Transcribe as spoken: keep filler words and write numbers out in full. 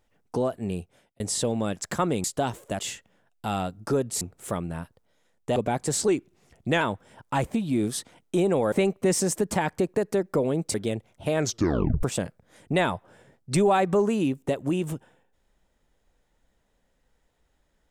gluttony, and so much coming stuff that's uh, good from that. Then go back to sleep. Now, I could use in or think this is the tactic that they're going to, again, hands down, one hundred percent. Now, do I believe that we've